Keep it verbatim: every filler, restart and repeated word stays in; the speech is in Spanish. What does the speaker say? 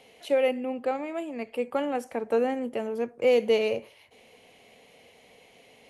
Chévere, nunca me imaginé que con las cartas de Nintendo se- eh, de